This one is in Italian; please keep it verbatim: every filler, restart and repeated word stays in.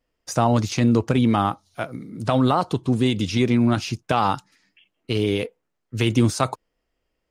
stavamo dicendo prima, eh, da un lato tu vedi, giri in una città e vedi un sacco